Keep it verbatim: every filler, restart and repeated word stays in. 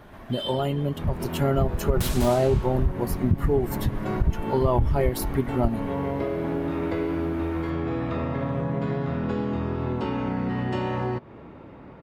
The alignment of the turnout towards Marylebone was improved to allow higher speed running.